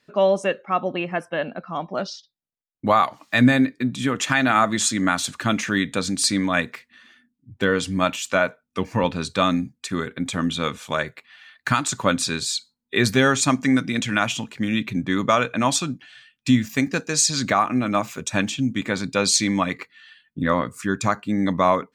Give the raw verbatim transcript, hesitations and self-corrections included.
goals, it probably has been accomplished. Wow. And then, you know, China, obviously a massive country, doesn't seem like there's much that the world has done to it in terms of like consequences. Is there something that the international community can do about it? And also, do you think that this has gotten enough attention? Because it does seem like, you know, if you're talking about